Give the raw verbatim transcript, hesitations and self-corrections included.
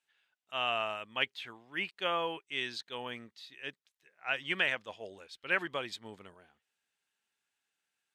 Uh, Mike Tirico is going to. It, uh, you may have the whole list, but everybody's moving around.